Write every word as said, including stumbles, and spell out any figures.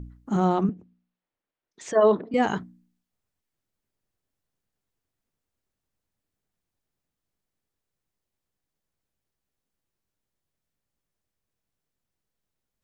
Um, so yeah.